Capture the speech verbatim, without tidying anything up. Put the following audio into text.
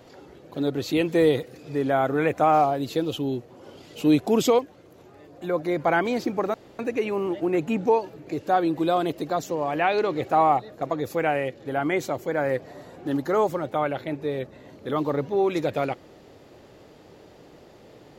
Cuando el presidente de la rural estaba diciendo su, su discurso, lo que para mí es importante es que hay un, un equipo que está vinculado en este caso al agro, que estaba capaz que fuera de, de la mesa, fuera de, del micrófono, estaba la gente del Banco República, estaba la